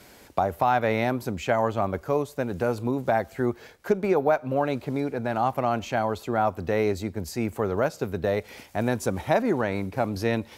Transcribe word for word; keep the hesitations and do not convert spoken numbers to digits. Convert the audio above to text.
By five A M, some showers on the coast, then it does move back through. Could be a wet morning commute and then off and on showers throughout the day, as you can see for the rest of the day. And then some heavy rain comes in